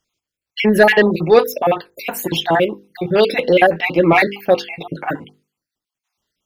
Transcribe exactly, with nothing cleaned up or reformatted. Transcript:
In seinem Geburtsort Katzenstein gehörte er der Gemeindevertretung an.